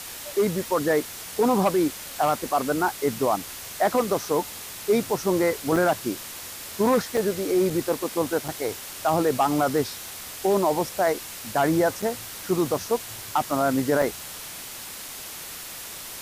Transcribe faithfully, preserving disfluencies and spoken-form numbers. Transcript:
এই বিপর্যয় কোনোভাবেই এড়াতে পারবেন না এরদোয়ান। এখন দর্শক, এই প্রসঙ্গে বলে রাখি, তুরস্কে যদি এই বিতর্ক চলতে থাকে তাহলে বাংলাদেশ কোন অবস্থায় দাঁড়িয়ে আছে শুধু দর্শক আপনারা নিজেরাই